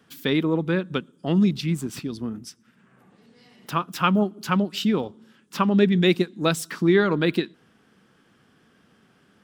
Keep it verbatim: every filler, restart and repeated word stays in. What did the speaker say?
fade a little bit, but only Jesus heals wounds. Time, time won't, time won't heal. Time will maybe make it less clear. It'll make it